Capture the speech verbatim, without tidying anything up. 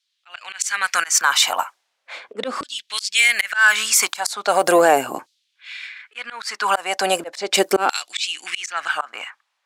Ale ona sama to nesnášela. Kdo chodí pozdě, neváží si času toho druhého. Jednou si tuhle větu někde přečetla a už jí uvízla v hlavě.